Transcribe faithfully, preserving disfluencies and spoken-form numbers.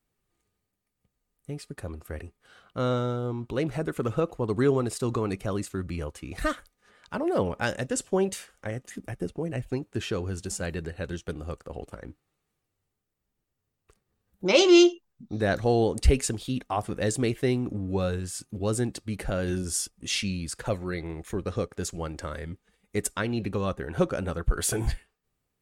Thanks for coming, Freddie. Um, blame Heather for the hook while the real one is still going to Kelly's for B L T. Ha! I don't know. I, at this point, I at this point, I think the show has decided that Heather's been the hook the whole time. Maybe. That whole take some heat off of Esme thing was, wasn't because she's covering for the hook this one time. It's, I need to go out there and hook another person.